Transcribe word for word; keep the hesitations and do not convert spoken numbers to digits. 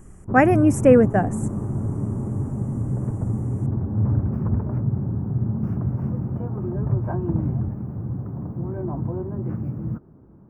Why didn't you stay with us?